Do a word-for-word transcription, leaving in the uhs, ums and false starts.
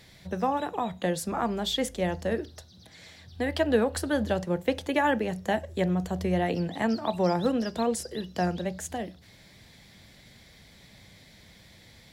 Bevara arter som annars riskerar att dö ut. Nu kan du också bidra till vårt viktiga arbete genom att tatuera in en av våra hundratals utdöende växter.